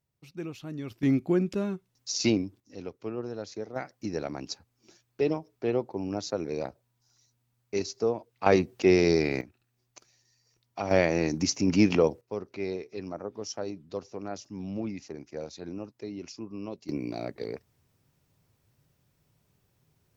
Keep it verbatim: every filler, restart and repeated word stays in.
de los años cincuenta? Sí, en los pueblos de la Sierra y de la Mancha, pero, pero con una salvedad. Esto hay que eh, distinguirlo porque en Marruecos hay dos zonas muy diferenciadas. El norte y el sur no tienen nada que ver.